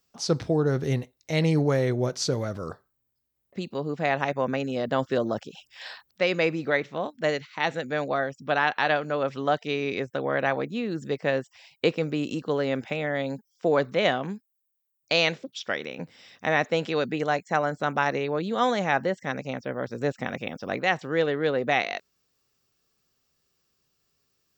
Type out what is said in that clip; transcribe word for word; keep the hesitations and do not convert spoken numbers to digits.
supportive in any way whatsoever. People who've had hypomania don't feel lucky. They may be grateful that it hasn't been worse, but I, I don't know if lucky is the word I would use, because it can be equally impairing for them and frustrating. And I think it would be like telling somebody, well, you only have this kind of cancer versus this kind of cancer. Like, that's really, really bad.